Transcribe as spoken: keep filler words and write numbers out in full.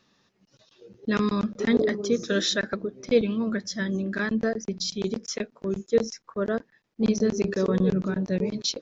La Montagne ati “Turashaka gutera inkunga cyane inganda ziciriritse ku buryo zikora neza zigaha Abanyarwanda benshi akazi